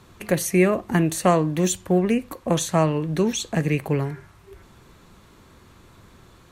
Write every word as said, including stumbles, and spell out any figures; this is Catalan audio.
Edificació en sòl d'ús públic o sòl d'ús agrícola.